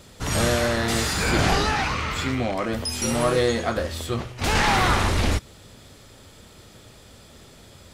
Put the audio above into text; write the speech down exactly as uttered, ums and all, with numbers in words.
Eh, sì. Ci muore, ci muore adesso.